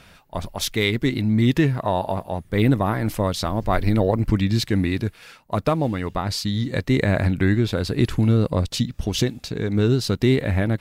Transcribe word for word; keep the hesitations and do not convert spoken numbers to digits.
at, at skabe en midte og, og, og bane vejen for et samarbejde hen over den politiske midte. Og der må man jo bare sige, at det er han lykkedes altså et hundrede og ti procent med, så det, at han er